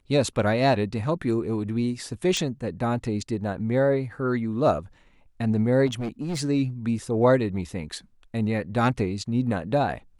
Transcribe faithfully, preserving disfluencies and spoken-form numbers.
Yes, but I added, to help you, it would be sufficient that Dantes did not marry her you love, and the marriage may easily be thwarted, methinks, and yet Dantes need not die.